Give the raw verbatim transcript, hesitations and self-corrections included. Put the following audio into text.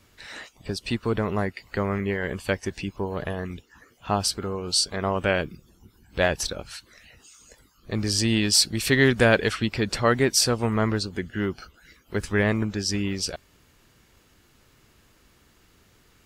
because people don't like going near infected people and hospitals and all that bad stuff. And disease, we figured that if we could target several members of the group with random disease